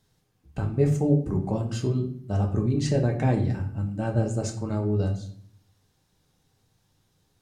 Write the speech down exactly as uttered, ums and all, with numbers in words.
També fou procònsol de la província d'Acaia en dades desconegudes.